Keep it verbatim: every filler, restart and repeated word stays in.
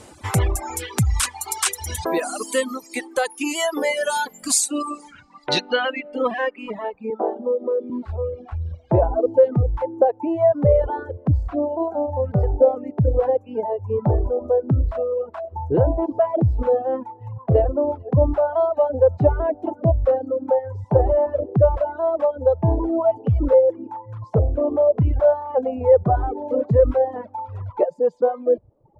प्यार तेनू किता की है मेरा कसूर, जितना भी तू हैगी हैगी मैनू मंजूर। प्यार तेनू किता की है मेरा कसूर, जितना भी तू हैगी हैगी मैनू मंजूर। लंदन पेरिस में तेनू घुमावांगा, चार्टर ते तेनू मैं सैर करावांगा। तू हैगी मेरी सपनों दी रानी, ये बात तुझे मैं कैसे समझ